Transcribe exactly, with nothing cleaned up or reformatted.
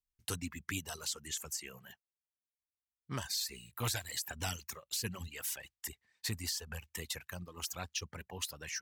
di pipì dalla soddisfazione. «Ma sì, cosa resta d'altro se non gli affetti?» si disse Bertè cercando lo straccio preposto ad asciugare